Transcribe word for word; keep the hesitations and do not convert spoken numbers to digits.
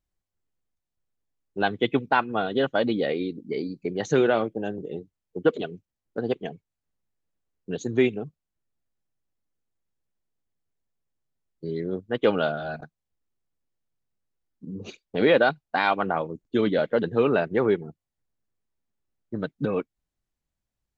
làm cho trung tâm mà chứ không phải đi dạy dạy kiệm gia sư đâu, cho nên vậy cũng chấp nhận, có thể chấp nhận. Mình là sinh viên nữa. Thì nói chung là mày biết rồi đó, tao ban đầu chưa bao giờ có định hướng làm giáo viên mà, nhưng mà được